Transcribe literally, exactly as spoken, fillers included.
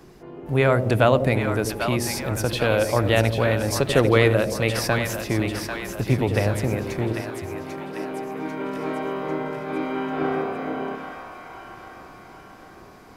We are developing we are this developing piece in such an organic way and in such a way that makes sense to the people dancing it too.